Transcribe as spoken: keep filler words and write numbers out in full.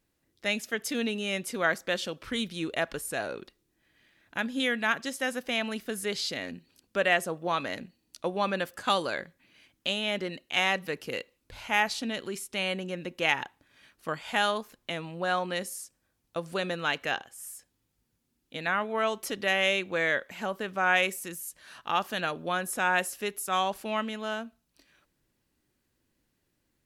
Thanks for tuning in to our special preview episode. I'm here not just as a family physician, but as a woman, a woman of color, and an advocate passionately standing in the gap for health and wellness of women like us. In our world today, where health advice is often a one-size-fits-all formula,